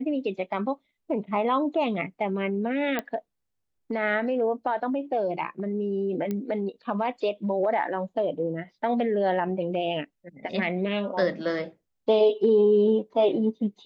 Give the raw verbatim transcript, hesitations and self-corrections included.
จะมีกิจกรรมพวกเหมือนคล้ายล่องแก่งอ่ะแต่มันมากนะไม่รู้ปอต้องไปเสิร์ชอ่ะมันมีมันมันมีคำว่าเจ็ตโบ๊ทอ่ะลองเสิร์ชดูนะต้องเป็นเรือลำแดงๆอ่ะแต่เอ๊ะมันมากลอเปิงดเลย J E J E T T